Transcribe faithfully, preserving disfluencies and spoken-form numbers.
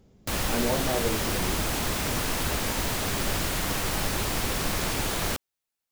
I'm on my way to